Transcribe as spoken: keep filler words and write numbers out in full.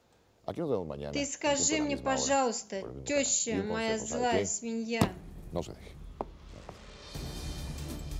А кем звонил mañana? Ты скажи мне, пожалуйста, теща, моя злая свинья. No se deje.